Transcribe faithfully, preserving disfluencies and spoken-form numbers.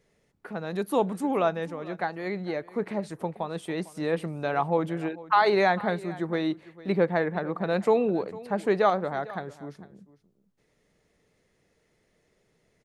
可能就坐不住了那种，就感觉也会开始疯狂的学习什么的。然后就是他一旦看书就会立刻开始看书，可能中午他睡觉的时候还要看书什么的。